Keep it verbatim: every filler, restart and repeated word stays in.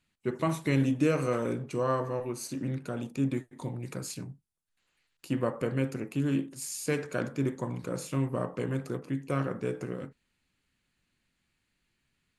Je pense qu'un leader euh, doit avoir aussi une qualité de communication qui va permettre, que cette qualité de communication va permettre plus tard d'être